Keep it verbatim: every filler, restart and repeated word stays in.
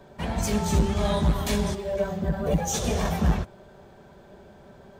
Did you know you don't know it? Get out.